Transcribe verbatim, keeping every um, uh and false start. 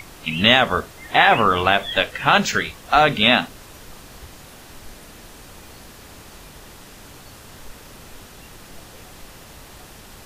He never, ever left the country again.